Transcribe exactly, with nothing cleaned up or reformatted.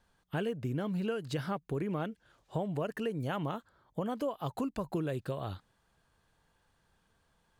ᱟᱞᱮ ᱫᱤᱱᱟᱹᱢ ᱦᱤᱞᱳᱜ ᱡᱟᱦᱟᱸ ᱯᱚᱨᱤᱢᱟᱱ ᱦᱳᱢᱳᱣᱟᱨᱠ ᱞᱮ ᱧᱟᱢᱟ ᱚᱱᱟ ᱫᱚ ᱟᱹᱠᱩᱞ ᱯᱟᱹᱠᱩᱞ ᱟᱹᱭᱠᱟᱹᱜᱼᱟ ᱾